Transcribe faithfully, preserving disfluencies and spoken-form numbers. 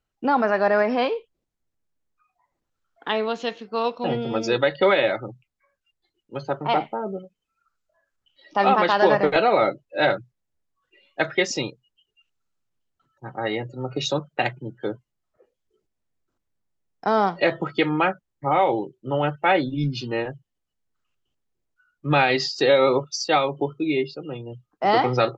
Não, mas agora eu errei? Aí você ficou É, então, mas aí com. vai que eu erro. Mas tá É, empatado, né? tava Ah, mas empatado pô, agora. pera lá. É, é porque assim, aí entra uma questão técnica. Ah, É porque Macau não é país, né? Mas é oficial português também, né? Foi é? colonizado